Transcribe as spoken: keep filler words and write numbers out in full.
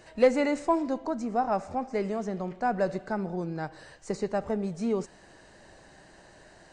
Les éléphants de Côte d'Ivoire affrontent les lions indomptables du Cameroun. C'est cet après-midi au